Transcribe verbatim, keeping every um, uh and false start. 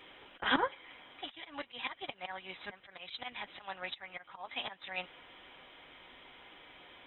Uh-huh. And we'd be happy to mail you some information and have someone return your call to answering